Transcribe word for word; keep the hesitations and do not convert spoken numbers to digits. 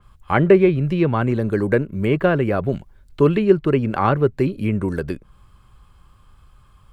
அண்டைய இந்திய மாநிலங்களுடன் மேகாலயாவும் தொல்லியல் துறையின் ஆர்வத்தை ஈண்டுள்ளது.